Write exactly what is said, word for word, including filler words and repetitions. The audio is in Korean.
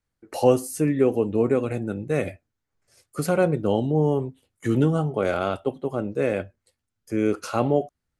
벗으려고 노력을 했는데 그 사람이 너무 유능한 거야. 똑똑한데 그 감옥